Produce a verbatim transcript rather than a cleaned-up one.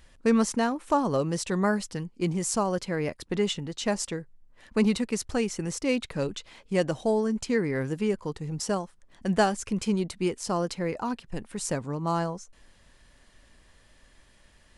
We must now follow Mister Marston in his solitary expedition to Chester. When he took his place in the stagecoach, he had the whole interior of the vehicle to himself, and thus continued to be its solitary occupant for several miles.